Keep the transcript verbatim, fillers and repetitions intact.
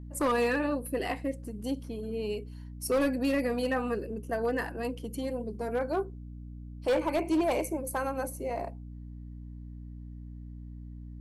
صغيرة وفي الآخر تديكي صورة كبيرة جميلة م- متلونة ألوان كتير ومتدرجة. هي الحاجات دي ليها اسم بس أنا ناسية.